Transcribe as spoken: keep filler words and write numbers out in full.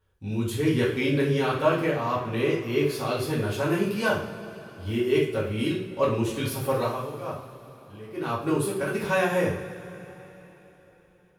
مجھے یقین نہیں آتا کہ آپ نے ایک سال سے نشہ نہیں کیا۔ یہ ایک طویل اور مشکل سفر رہا ہوگا، لیکن آپ نے اسے کر دکھایا ہے۔